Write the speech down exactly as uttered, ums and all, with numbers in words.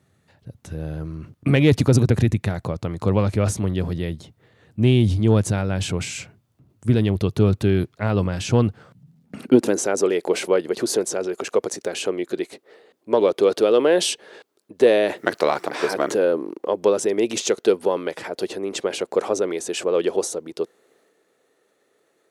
Tehát, um, megértjük azokat a kritikákat, amikor valaki azt mondja, hogy egy négy-nyolc állásos villanyautó töltő állomáson ötven százalékos vagy, vagy huszonöt százalékos kapacitással működik maga a töltőállomás, de megtaláltam közben. Hát, abból azért mégiscsak több van, meg hát hogyha nincs más, akkor hazamész és valahogy a hosszabbított